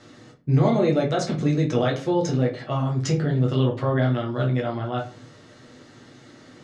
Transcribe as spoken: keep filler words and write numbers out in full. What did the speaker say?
Normally, like, that's completely delightful to, like, oh, I'm tinkering with a little program and I'm running it on my lap.